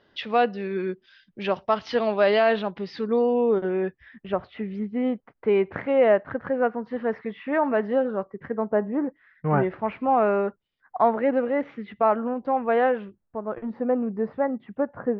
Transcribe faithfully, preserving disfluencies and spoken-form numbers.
tu vois, de genre partir en voyage un peu solo, euh, genre tu visites, t'es très, euh, très, très attentif à ce que tu es, on va dire, genre t'es très dans ta bulle. Ouais. Mais franchement, euh, en vrai de vrai, si tu pars longtemps en voyage, pendant une semaine ou deux semaines, tu peux te, ré-